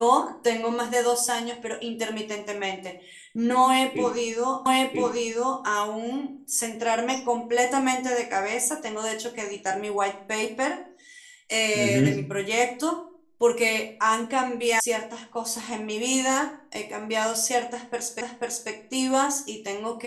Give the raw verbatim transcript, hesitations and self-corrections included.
Yo tengo más de dos años, pero intermitentemente. No he Sí, podido, no he sí. podido aún centrarme completamente de cabeza. Tengo de hecho que editar mi white paper eh, de mi Ujú. proyecto porque han cambiado ciertas cosas en mi vida, he cambiado ciertas perspe- perspectivas y tengo